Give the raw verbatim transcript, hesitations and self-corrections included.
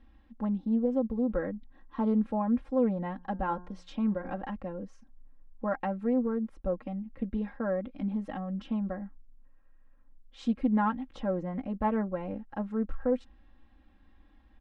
when he was a bluebird, had informed Florina about this chamber of echoes, where every word spoken could be heard in his own chamber. She could not have chosen a better way of reproach